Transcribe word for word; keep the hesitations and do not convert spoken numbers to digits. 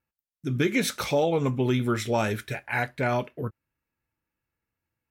The biggest call in a believer's life to act out or